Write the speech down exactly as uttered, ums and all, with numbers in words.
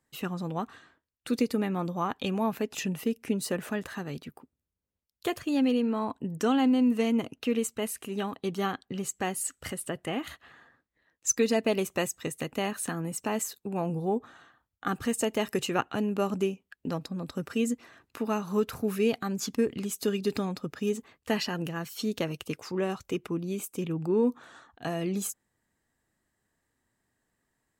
différents endroits. Tout est au même endroit et moi en fait je ne fais qu'une seule fois le travail du coup. Quatrième élément, dans la même veine que l'espace client, eh bien l'espace prestataire. Ce que j'appelle espace prestataire, c'est un espace où en gros, un prestataire que tu vas onboarder dans ton entreprise pourra retrouver un petit peu l'historique de ton entreprise, ta charte graphique avec tes couleurs, tes polices, tes logos, euh, l'historique